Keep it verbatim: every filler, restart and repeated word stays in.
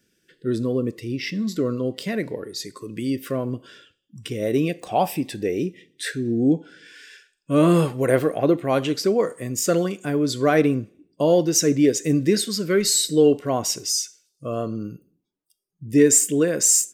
There is no limitations. There are no categories. It could be from getting a coffee today to uh, whatever other projects there were. And suddenly I was writing all these ideas. And this was a very slow process. Um, this list